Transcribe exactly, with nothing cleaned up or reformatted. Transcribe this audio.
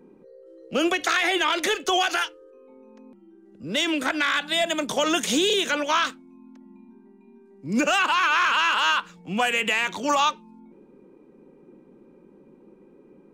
มึงไปตายให้นอนขึ้นตัวซะนิ่มขนาดนี้นี่มันคนหรือขี้กันวะไม่ได้แดกกูหรอก